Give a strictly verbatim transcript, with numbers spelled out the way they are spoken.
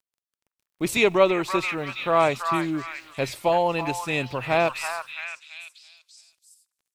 We see a brother or sister in Christ who has fallen into sin, perhaps